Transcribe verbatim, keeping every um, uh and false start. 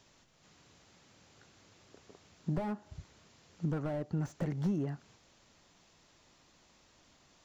Да, бывает ностальгия.